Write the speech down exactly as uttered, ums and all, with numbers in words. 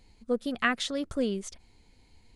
looking actually pleased.